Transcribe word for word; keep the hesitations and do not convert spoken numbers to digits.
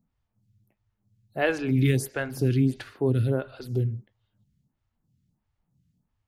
As Lydia Spencer reached for her husband.